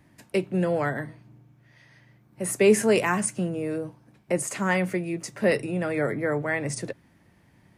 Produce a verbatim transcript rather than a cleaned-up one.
ignore. It's basically asking you, it's time for you to put, you know, your, your awareness to